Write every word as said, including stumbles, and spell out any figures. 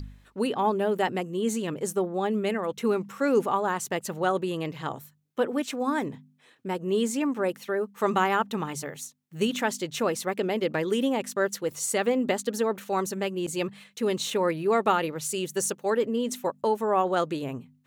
We all know that magnesium is the one mineral to improve all aspects of well-being and health. But which one? Magnesium Breakthrough from Bioptimizers, the trusted choice recommended by leading experts with seven best-absorbed forms of magnesium to ensure your body receives the support it needs for overall well-being.